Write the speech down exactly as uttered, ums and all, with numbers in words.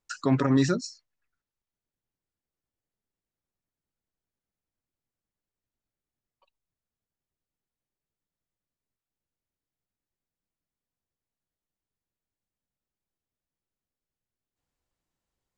compromisos.